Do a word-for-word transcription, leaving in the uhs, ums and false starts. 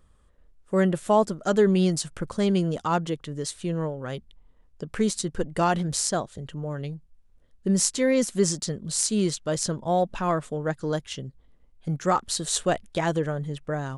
For in default of other means of proclaiming the object of this funeral rite, the priest had put God himself into mourning. The mysterious visitant was seized by some all-powerful recollection, and drops of sweat gathered on his brow.